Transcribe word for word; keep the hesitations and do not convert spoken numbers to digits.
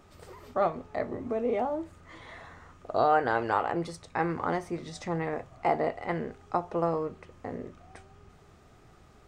from everybody else. Oh, no, I'm not. I'm just, I'm honestly just trying to edit and upload and